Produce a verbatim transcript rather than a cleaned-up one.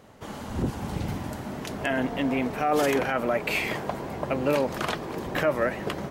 And in the Impala you have like a little cover